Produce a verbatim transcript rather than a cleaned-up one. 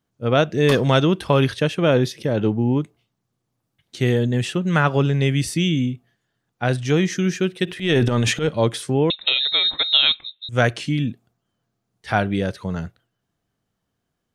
و بعد اومده بود تاریخچه‌شو بررسی کرده بود که نوشته بود مقاله نویسی از جایی شروع شد که توی دانشگاه آکسفورد وکیل تربیت کنن.